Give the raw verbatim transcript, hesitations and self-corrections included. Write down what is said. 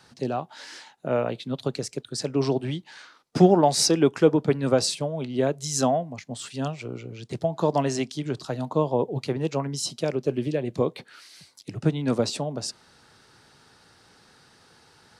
là, euh, avec une autre casquette que celle d'aujourd'hui, pour lancer le Club Open Innovation il y a dix ans. Moi, je m'en souviens, je n'étais pas encore dans les équipes, je travaillais encore au cabinet de Jean-Louis Missica à l'Hôtel de Ville à l'époque. Et l'Open Innovation, bah,